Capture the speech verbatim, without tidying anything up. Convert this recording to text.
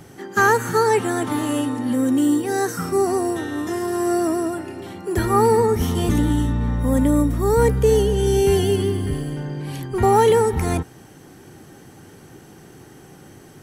আখৰৰে লুনিয়া সুৰ ঢৌ খেলি অনুভূতি বলুকা